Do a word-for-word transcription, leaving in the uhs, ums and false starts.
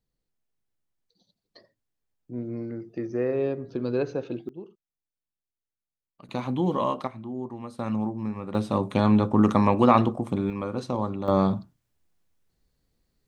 مم، التزام في المدرسة في الحضور. كحضور اه كحضور ومثلا هروب من المدرسة والكلام ده كله كان موجود عندكم في المدرسة ولا؟